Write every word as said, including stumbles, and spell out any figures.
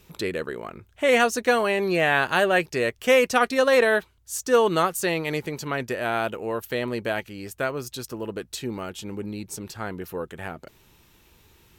date everyone. Hey, how's it going? Yeah, I like Dick. Okay, talk to you later. Still not saying anything to my dad or family back east. That was just a little bit too much and would need some time before it could happen.